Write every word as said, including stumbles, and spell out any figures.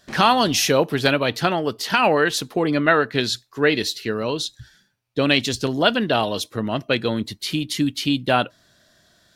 Collins Show, presented by Tunnel to Towers, supporting America's greatest heroes. Donate just eleven dollars per month by going to T two T dot org.